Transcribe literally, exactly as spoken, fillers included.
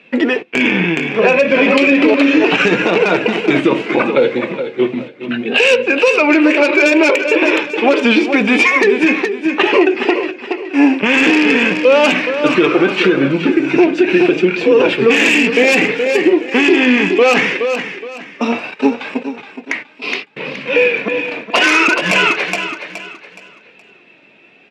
Arrête de rigoler, con. Les enfants. C'est toi, t'as voulu m'éclater un œuf. Moi, je t'ai juste pété. Parce que la première fois que tu l'avais bouffé, c'est comme ça qu'il est passé au-dessus. Oh, je pleure.